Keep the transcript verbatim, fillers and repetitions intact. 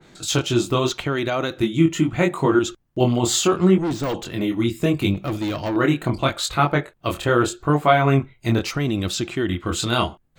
such as those carried out at the YouTube headquarters, will most certainly result in a rethinking of the already complex topic of terrorist profiling and the training of security personnel.